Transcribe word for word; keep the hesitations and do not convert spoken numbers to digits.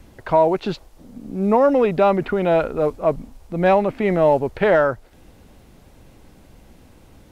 a call, which is normally done between a, a, a, the male and the female of a pair.